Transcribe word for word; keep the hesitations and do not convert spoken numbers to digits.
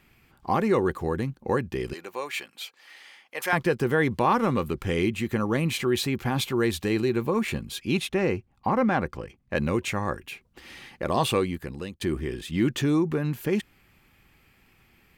audio recording, or daily devotions. In fact, at the very bottom of the page, you can arrange to receive Pastor Ray's daily devotions each day automatically at no charge. And also, you can link to his YouTube and Facebook.